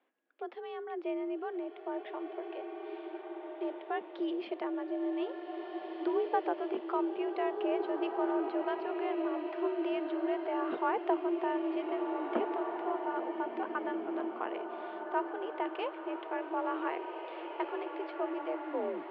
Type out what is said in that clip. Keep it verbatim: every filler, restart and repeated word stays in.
প্রথমেই আমরা জেনে নিব নেটওয়ার্ক সম্পর্কে। নেটওয়ার্ক কি সেটা আমরা জেনে নেই। দুই বা ততোধিক কম্পিউটারকে যদি কোনো যোগাযোগের মাধ্যম দিয়ে জুড়ে দেওয়া হয় তখন তারা নিজেদের মধ্যে তথ্য বা উপাত্ত আদান প্রদান করে, তখনই তাকে নেটওয়ার্ক বলা হয়। এখন একটি ছবি দেখব।